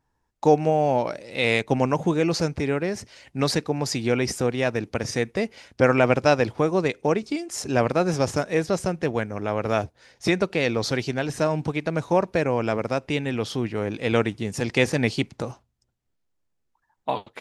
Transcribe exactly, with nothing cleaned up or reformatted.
Cómo, eh, como no jugué los anteriores, no sé cómo siguió la historia del presente, pero la verdad, el juego de Origins, la verdad es bastante, es bastante bueno, la verdad. Siento que los originales estaban un poquito mejor, pero la verdad tiene lo suyo, el, el Origins, el que es en Egipto. Ok,